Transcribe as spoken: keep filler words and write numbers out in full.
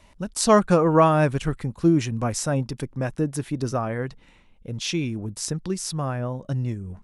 Let Sarka arrive at her conclusion by scientific methods if he desired, and she would simply smile anew.